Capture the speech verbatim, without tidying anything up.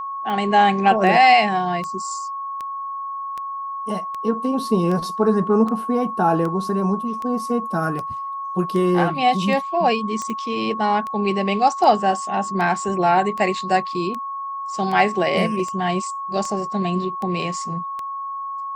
Além da Olha, Inglaterra, esses. é, eu tenho sim. Eu, por exemplo, eu nunca fui à Itália. Eu gostaria muito de conhecer a Itália, A porque minha tia dizem foi, disse que lá a comida é bem gostosa. As, as massas lá, diferente daqui, são mais leves, mais gostosas também de comer, assim.